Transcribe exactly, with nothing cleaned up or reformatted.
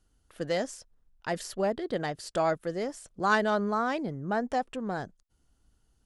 for this. I've sweated and I've starved for this, line on line and month after month.